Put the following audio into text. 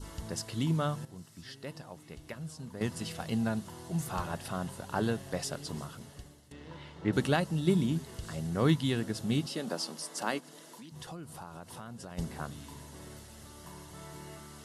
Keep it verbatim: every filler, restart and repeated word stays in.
das Klima und wie Städte auf der ganzen Welt sich verändern, um Fahrradfahren für alle besser zu machen. Wir begleiten Lilly, ein neugieriges Mädchen, das uns zeigt, wie toll Fahrradfahren sein kann.